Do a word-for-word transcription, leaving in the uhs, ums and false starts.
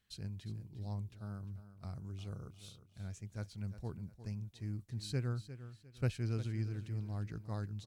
into long-term uh, reserves. And I think that's an important thing to consider, especially those of you that are doing larger gardens.